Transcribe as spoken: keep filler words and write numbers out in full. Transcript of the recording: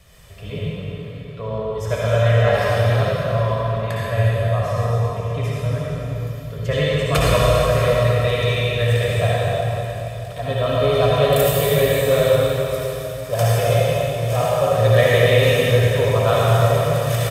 Okay, तो इसका colour है डार्क कलर और नेक्स्ट प्राइस है पाँच सौ इक्कीस रुपये में। तो चलिए इसको अनबॉक्स करके देखते हैं कि ड्रेस कैसा है। अमेजॉन पे काफ़ी अच्छे ड्रेस जाते हैं, आप घर बैठे ड्रेस को बता सकते हैं।